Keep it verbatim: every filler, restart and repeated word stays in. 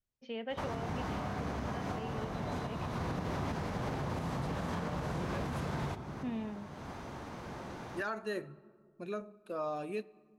चाहिए था, show off भी नहीं है, तो तुम्हारा सही यूज हो जाएगी। हम्म। यार देख, मतलब आ, ये